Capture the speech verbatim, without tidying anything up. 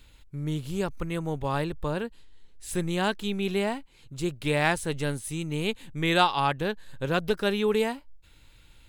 मिगी अपने मोबाइल पर सनेहा की मिलेआ ऐ जे गैस अजैंसी ने मेरा आर्डर रद्द करी ओड़ेआ ऐ?